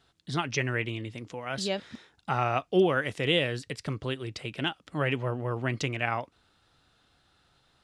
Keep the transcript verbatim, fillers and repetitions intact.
it's not generating anything for us. Yep. Uh, or if it is, it's completely taken up, right? We're, we're renting it out.